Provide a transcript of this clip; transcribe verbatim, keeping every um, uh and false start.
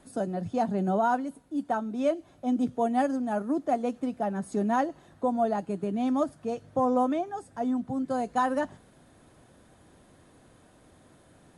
energías renovables y también en disponer de una ruta eléctrica nacional como la que tenemos, que por lo menos hay un punto de carga